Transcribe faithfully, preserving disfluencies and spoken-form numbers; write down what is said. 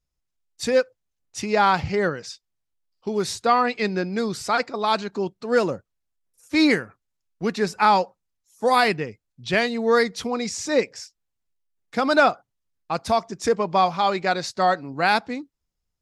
Tip T I Harris, who is starring in the new psychological thriller Fear, which is out Friday, January twenty-sixth. Coming up, I'll talk to Tip about how he got his start in rapping,